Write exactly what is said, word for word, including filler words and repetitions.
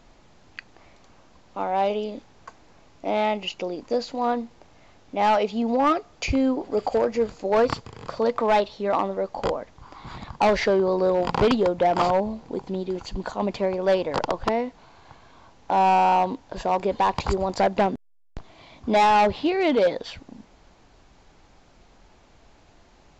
Alrighty, and just delete this one. Now if you want to record your voice, click right here on the record. I'll show you a little video demo with me doing some commentary later, okay? Um, so I'll get back to you once I've done. Now here it is.